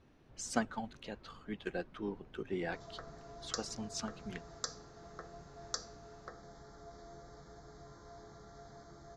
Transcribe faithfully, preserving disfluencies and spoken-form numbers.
cinquante-quatre rue de la Tour d'Oléac, soixante-cinq mille.